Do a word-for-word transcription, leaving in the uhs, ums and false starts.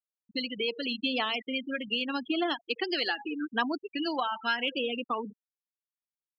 පුද්ගලික දේපල ඊටේ ආයතනය තුළට ගේනවා කියලා එකඟ වෙලා තියෙනවා. නමුත් එකඟ වූ ආකාරයට එයාගේ පෞද්ගලික